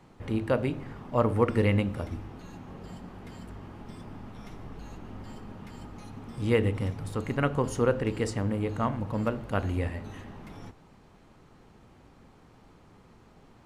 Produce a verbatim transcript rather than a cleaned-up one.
T का भी और वुड ग्रेनिंग का भी। ये देखें दोस्तों कितना खूबसूरत तरीके से हमने ये काम मुकम्मल कर लिया है।